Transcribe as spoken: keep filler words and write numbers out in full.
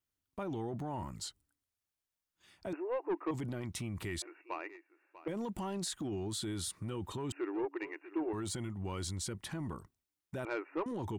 by Laurel Bronze. As local COVID nineteen cases spike, Ben Lapine Schools is no closer to opening its doors than it was in September. That has some local